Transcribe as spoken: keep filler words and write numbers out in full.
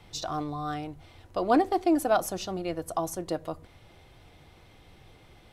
online. But one of the things about social media that's also difficult